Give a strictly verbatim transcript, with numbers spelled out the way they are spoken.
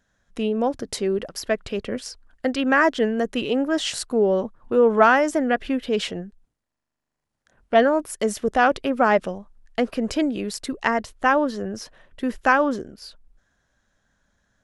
the multitude of spectators, and imagine that the English school will rise in reputation. Reynolds is without a rival, and continues to add thousands to thousands.